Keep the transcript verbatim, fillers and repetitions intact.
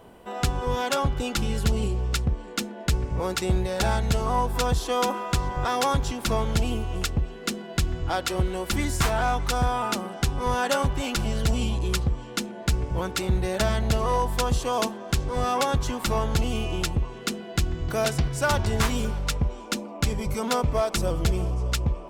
Oh, I don't think he's weak. One thing that I know for sure, I want you for me. I don't know if it's alcohol. Oh, I don't think he's weak. One thing that I know for sure, oh, I want you for me. Cause suddenly you become a part of me.